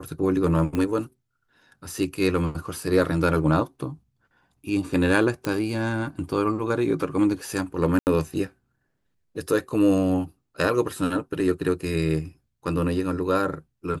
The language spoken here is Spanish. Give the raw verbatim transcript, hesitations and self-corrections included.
transporte público no es muy bueno, así que lo mejor sería arrendar algún auto. Y en general la estadía en todos los lugares yo te recomiendo que sean por lo menos dos días. Esto es como, es algo personal, pero yo creo que cuando uno llega a un lugar, lo